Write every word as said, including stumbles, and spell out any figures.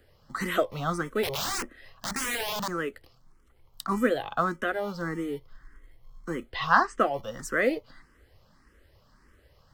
could help me. I was like, wait, what? I was like, over that. I thought I was already, like, past all this, right?